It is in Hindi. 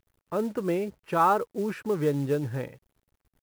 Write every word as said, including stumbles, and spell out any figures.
अंत में चार ऊष्म व्यञ्जन हैं।